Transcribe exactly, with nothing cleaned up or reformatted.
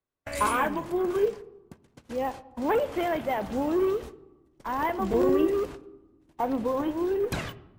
I'm a bully? Yeah. Why do you say it like that? Bully? I'm a bully? I'm a bully?